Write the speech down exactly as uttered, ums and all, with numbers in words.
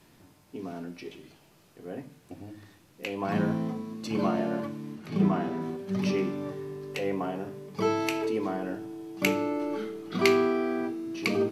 E minor, G. You ready? Mm-hmm. A minor, D minor, E minor, G. A minor, D minor,